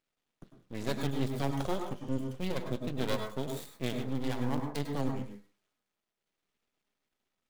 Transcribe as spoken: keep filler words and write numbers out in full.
Les ateliers centraux sont construits à côté de la fosse et régulièrement étendus.